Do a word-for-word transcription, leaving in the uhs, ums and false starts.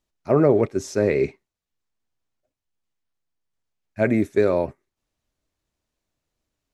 I don't know what to say. How do you feel?